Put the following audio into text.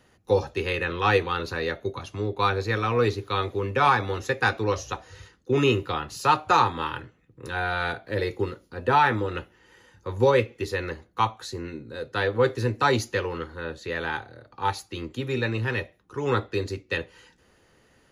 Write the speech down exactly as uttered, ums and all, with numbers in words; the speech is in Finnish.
kohti heidän laivansa ja kukas muukaan se siellä olisikaan kuin Daemon setä tulossa kuninkaan satamaan. Ää, eli kun Daemon voitti sen, kaksin, tai voitti sen taistelun siellä Astin kivillä, niin hänet kruunattiin sitten